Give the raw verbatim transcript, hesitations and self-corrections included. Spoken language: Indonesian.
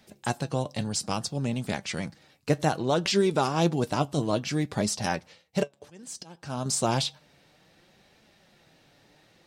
ethical, and responsible manufacturing. Get that luxury vibe without the luxury price tag. Hit up quince dot com slash